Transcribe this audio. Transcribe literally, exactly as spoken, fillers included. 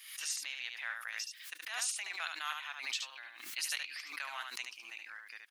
this may be a paraphrase, the best thing about not having children is that you can go on thinking that you're a good